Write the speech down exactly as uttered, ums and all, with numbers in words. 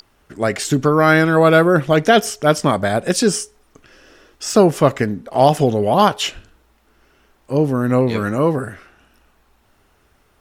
like Super Ryan or whatever. Like that's that's not bad. It's just so fucking awful to watch over and over yep. and over.